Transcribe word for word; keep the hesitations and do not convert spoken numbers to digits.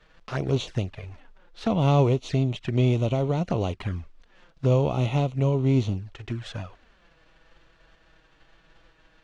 I was thinking. Somehow it seems to me that I rather like him, though I have no reason to do so.